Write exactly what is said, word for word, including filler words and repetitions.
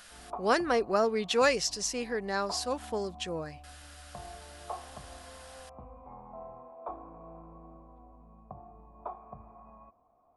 One might well rejoice to see her now so full of joy.